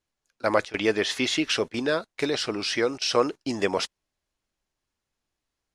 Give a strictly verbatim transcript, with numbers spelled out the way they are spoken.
La majoria dels físics opina que les solucions són indemostrables.